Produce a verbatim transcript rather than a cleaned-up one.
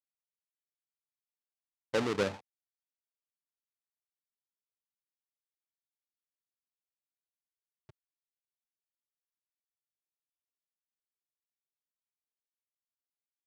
حلو ده.